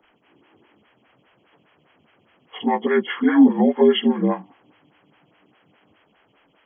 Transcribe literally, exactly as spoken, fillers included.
Смотреть фильм «Новая земля».